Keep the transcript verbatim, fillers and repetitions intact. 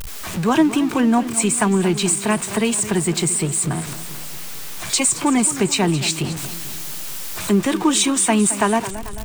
Doar în timpul nopții s-au înregistrat treisprezece seisme. Ce spune specialiștii? În Târgu Jiu s-a instalat